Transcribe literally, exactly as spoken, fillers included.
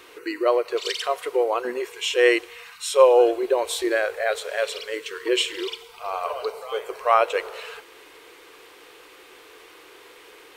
to be relatively comfortable underneath the shade. So we don't see that as, as a major issue uh, with, with the project.